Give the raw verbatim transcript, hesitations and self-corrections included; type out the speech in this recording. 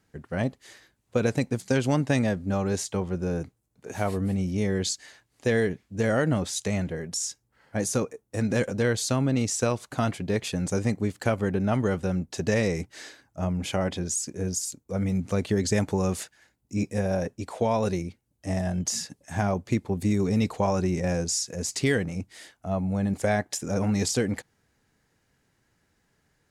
right? But I think if there's one thing I've noticed over the however many years, there there are no standards, right? So, and there there are so many self-contradictions. I think we've covered a number of them today. Um, Shart is, is, I mean, like your example of e uh, equality and how people view inequality as as tyranny, um, when in fact only a certain